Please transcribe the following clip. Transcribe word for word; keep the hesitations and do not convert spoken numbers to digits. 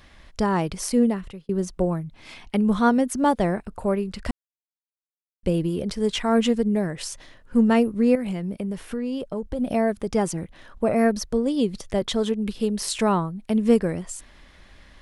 died soon after he was born, and Muhammad's mother, according to baby into the charge of a nurse who might rear him in the free, open air of the desert, where Arabs believed that children became strong and vigorous.